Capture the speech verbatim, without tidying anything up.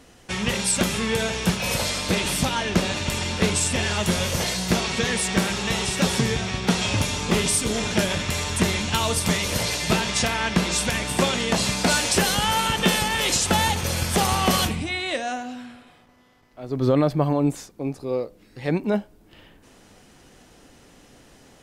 Nichts dafür, ich falle, ich sterbe, doch ich kann nichts dafür. Ich suche den Ausweg, wann kann ich weg von hier? Wann kann ich weg von hier? Also besonders machen uns unsere Hemden